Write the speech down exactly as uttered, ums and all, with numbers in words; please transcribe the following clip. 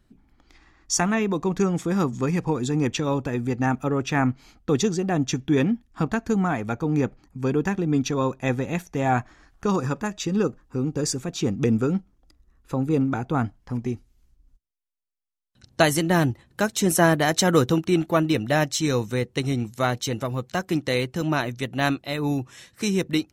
Sáng nay, Bộ Công Thương phối hợp với Hiệp hội Doanh nghiệp châu Âu tại Việt Nam Eurocharm tổ chức diễn đàn trực tuyến Hợp tác thương mại và công nghiệp với đối tác Liên minh châu Âu E V F T A, cơ hội hợp tác chiến lược hướng tới sự phát triển bền vững. Phóng viên Bá Toàn thông tin. Tại diễn đàn, các chuyên gia đã trao đổi thông tin quan điểm đa chiều về tình hình và triển vọng hợp tác kinh tế thương mại Việt Nam-e u khi Hiệp định